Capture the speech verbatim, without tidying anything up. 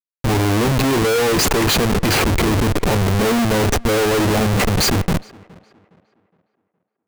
Murrurundi railway station is located on the main North Railway line from Sydney.